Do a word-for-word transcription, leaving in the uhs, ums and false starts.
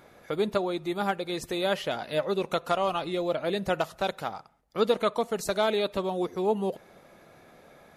xubinta weydiimaha dhageystayaasha ee cudurka corona iyo warcelinta dhakhtarka cudurka covid sagaal iyo toban wuxuu u muuqdaa